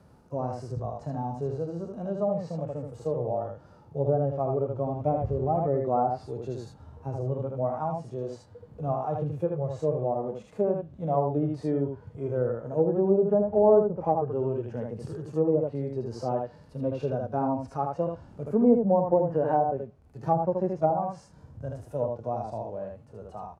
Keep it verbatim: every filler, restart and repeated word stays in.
glass is about ten ounces, and there's, and there's only so much room for soda water. Well, then if I would have gone back to the library glass, which is has a little bit more ounces, you know, I can fit more soda water, which could, you know, lead to either an over-diluted drink or the proper diluted drink. It's, it's really up to you to decide to make sure that balanced cocktail. But for me, it's more important to have the, the cocktail taste balance than to fill up the glass all the way to the top.